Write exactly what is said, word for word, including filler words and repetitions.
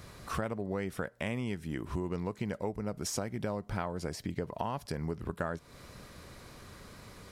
credible way for any of you who have been looking to open up the psychedelic powers I speak of often with regards